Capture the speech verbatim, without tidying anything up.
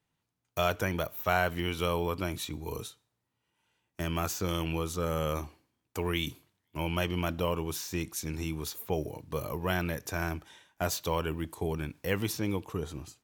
Uh, I think about five years old. I think she was. And my son was uh, three. Or maybe my daughter was six and he was four. But around that time, I started recording every single Christmas.